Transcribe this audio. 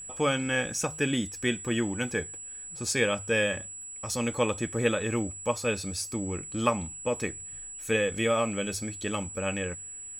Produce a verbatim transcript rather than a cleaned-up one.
På en satellitbild på jorden typ, så ser du att det, alltså om du kollar typ på hela Europa så är det som en stor lampa typ. För det, vi använder så mycket lampor här nere.